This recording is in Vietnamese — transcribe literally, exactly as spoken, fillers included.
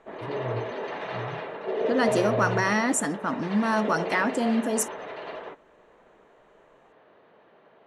Tức là chỉ có quảng bá sản phẩm, quảng cáo trên Facebook.